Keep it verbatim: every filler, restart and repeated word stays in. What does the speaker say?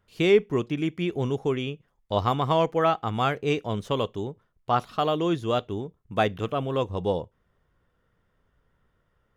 সেই প্ৰতিলিপি অনুসৰি অহা মাহৰ পৰা আমাৰ এই অঞ্চলতো পাঠশালালৈ যোৱাটো বাধ্যতামূলক হ'ব